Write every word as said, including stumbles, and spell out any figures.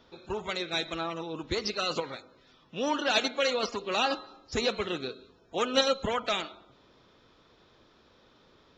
Prove பண்ணியிருக்கான். இப்ப நான் ஒரு பேஜுக்காக சொல்றேன். மூன்று அடிப்படை வஸ்துக்களால் செய்யப்பட்டிருக்கு. ஒன்னு புரோட்டான்,